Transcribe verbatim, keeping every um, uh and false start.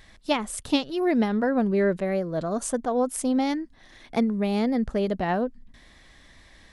"Yes, can't you remember when we were very little," said the old seaman, "and ran and played about?"